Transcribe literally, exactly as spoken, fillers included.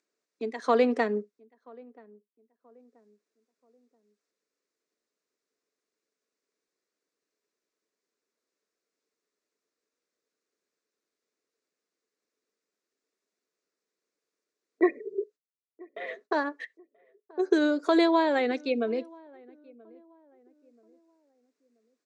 เห็นแต่เขาเล่นกัน เห็นแต่เขาเล่นกัน เห็นแต่เขาเล่นกัน เห็นแต่เขาเล่นกัน ค่ะ ก็คือเขาเรียกว่าอะไรนะ เกมแบบนี้